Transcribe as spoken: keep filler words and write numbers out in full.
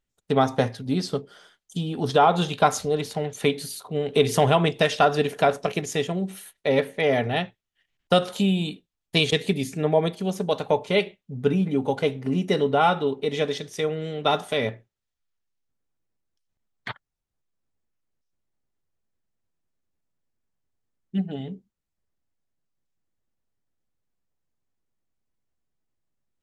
ser mais perto disso, que os dados de cassino eles são feitos com, eles são realmente testados, verificados para que eles sejam é, fair, né? Tanto que tem gente que diz, no momento que você bota qualquer brilho, qualquer glitter no dado, ele já deixa de ser um dado fair. Uhum.